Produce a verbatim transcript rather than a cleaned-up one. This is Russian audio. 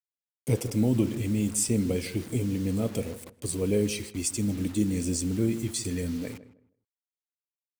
Этот модуль имеет семь больших иллюминаторов, позволяющих вести наблюдение за Землей и Вселенной.